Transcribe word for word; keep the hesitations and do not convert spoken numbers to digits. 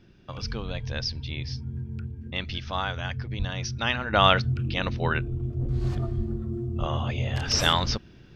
Oh, let's go back to S M Gs. M P five, that could be nice. nine hundred dollars, can't afford it. Oh yeah, sounds.